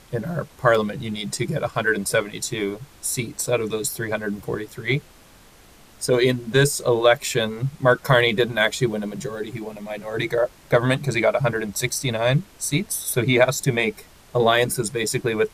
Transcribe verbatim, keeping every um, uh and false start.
in our parliament, you need to get one hundred seventy-two seats out of those three hundred forty-three. So in this election, Mark Carney didn't actually win a majority. He won a minority go- government because he got one hundred sixty-nine seats. So he has to make alliances basically with